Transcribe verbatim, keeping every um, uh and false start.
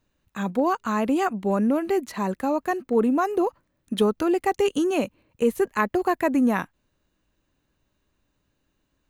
ᱟᱵᱚᱣᱟᱜ ᱟᱭ ᱨᱮᱭᱟᱜ ᱵᱚᱨᱱᱚᱱ ᱨᱮ ᱡᱷᱟᱞᱠᱟᱣ ᱟᱠᱟᱱ ᱯᱚᱨᱤᱢᱟᱱ ᱫᱚ ᱡᱚᱛᱚ ᱞᱮᱠᱟᱛᱮ ᱤᱧᱮ ᱮᱥᱮᱫ ᱟᱴᱚᱠ ᱟᱠᱟᱫᱤᱧᱟᱹ ᱾